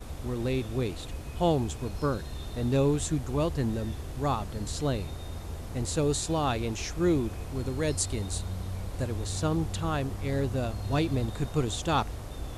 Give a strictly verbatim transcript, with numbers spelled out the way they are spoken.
were laid waste, homes were burnt, and those who dwelt in them robbed and slain. And so sly and shrewd were the redskins that it was some time ere the white men could put a stop